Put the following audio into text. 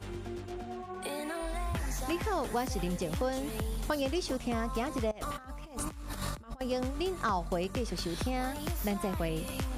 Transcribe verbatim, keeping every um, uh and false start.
你好，我是林建芬，欢迎你收听今日的 Podcast， 麻烦您后回继续收听，咱再会。